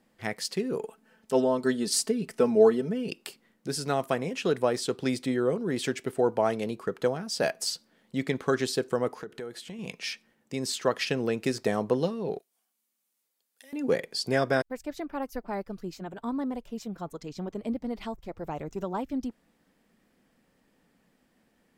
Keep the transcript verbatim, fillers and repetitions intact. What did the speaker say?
Hacks two. The longer you stake, the more you make. This is not financial advice, so please do your own research before buying any crypto assets. You can purchase it from a crypto exchange. The instruction link is down below. Anyways, now back. Prescription products require completion of an online medication consultation with an independent healthcare provider through the LifeMD.